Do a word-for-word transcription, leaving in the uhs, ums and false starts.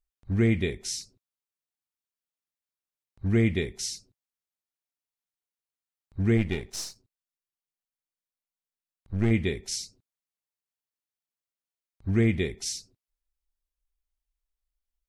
radix, radix, radix, radix, radix.